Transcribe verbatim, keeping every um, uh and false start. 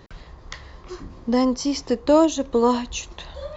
дантисты тоже плачут